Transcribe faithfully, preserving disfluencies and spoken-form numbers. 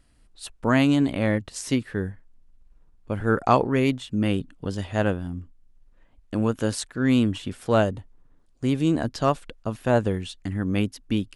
sprang in air to seek her, but her outraged mate was ahead of him, and with a scream she fled, leaving a tuft of feathers in her mate's beak.